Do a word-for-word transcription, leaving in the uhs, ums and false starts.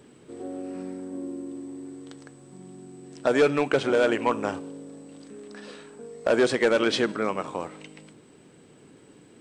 A Dios nunca se le da limosna. A Dios hay que darle siempre lo mejor.